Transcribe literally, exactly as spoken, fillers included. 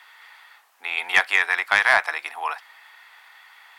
Niin, ja kierteli kai räätälikin huolet.